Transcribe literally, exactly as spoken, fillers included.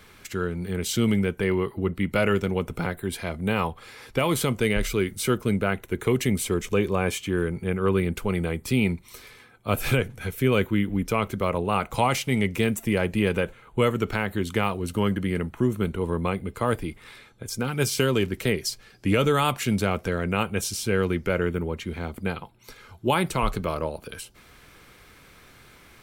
And, and assuming that they w- would be better than what the Packers have now. That was something actually circling back to the coaching search late last year and, and early in twenty nineteen uh, that I, I feel like we, we talked about a lot, cautioning against the idea that whoever the Packers got was going to be an improvement over Mike McCarthy. That's not necessarily the case. The other options out there are not necessarily better than what you have now. Why talk about all this?